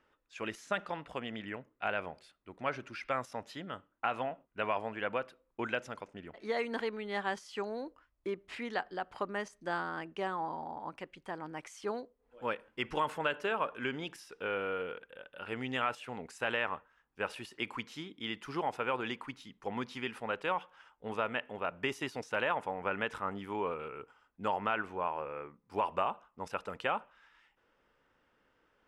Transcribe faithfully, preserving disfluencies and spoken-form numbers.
sur les cinquante premiers millions à la vente. Donc moi, je ne touche pas un centime avant d'avoir vendu la boîte au-delà de cinquante millions. Il y a une rémunération et puis la, la promesse d'un gain en, en capital en action. Ouais. Et pour un fondateur, le mix euh, rémunération, donc salaire versus equity, il est toujours en faveur de l'equity. Pour motiver le fondateur, on va, met, on va baisser son salaire, enfin on va le mettre à un niveau euh, normal, voire, euh, voire bas dans certains cas.